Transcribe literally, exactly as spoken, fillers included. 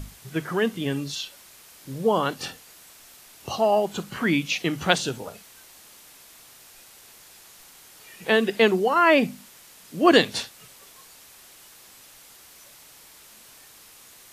the Corinthians want Paul to preach impressively. And, and why wouldn't